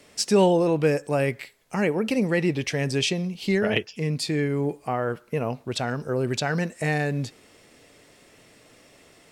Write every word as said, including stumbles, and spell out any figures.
still a little bit like, all right, we're getting ready to transition here right. into our, you know, retirement, early retirement. And